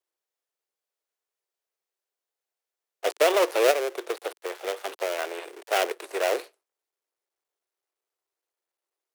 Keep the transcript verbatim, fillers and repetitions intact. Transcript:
أصل لو طيارة ممكن توصل في خلال خمسة يعني ساعة بالكتير أوي.